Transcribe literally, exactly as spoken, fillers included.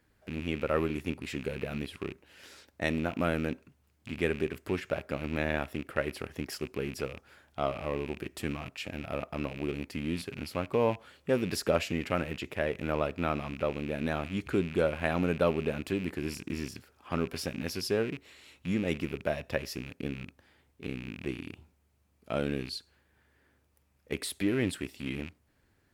here, but I really think we should go down this route. And in that moment, you get a bit of pushback going, man, I think crates or I think slip leads are, are, are a little bit too much and I, I'm not willing to use it. And it's like, oh, you have the discussion, you're trying to educate, and they're like, no, no, I'm doubling down. Now, you could go, hey, I'm going to double down too because this, this is one hundred percent necessary. You may give a bad taste in in, in the owner's experience with you,